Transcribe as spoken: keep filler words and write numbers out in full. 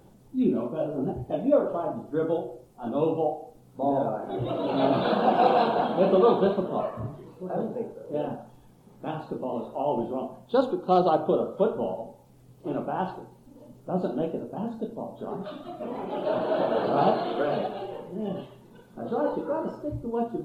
You know better than that. Have you ever tried to dribble an oval ball? Yeah. It's a little difficult. I don't think so. Yeah. Basketball is always wrong. Just because I put a football in a basket doesn't make it a basketball, John. Right? Right. Yeah. That's right. You've got to stick to what you